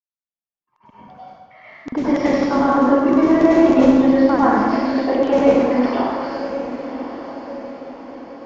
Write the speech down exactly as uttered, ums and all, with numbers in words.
This is one of the particularly dangerous parts, especially in the storm.